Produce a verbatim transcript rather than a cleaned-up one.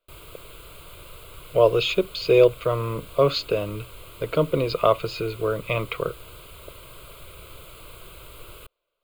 While the ship sailed from Ostend, the company's offices were in Antwerp.